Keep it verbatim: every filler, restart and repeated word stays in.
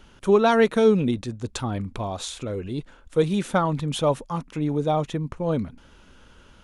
To Alaric only did the time pass slowly, for he found himself utterly without employment.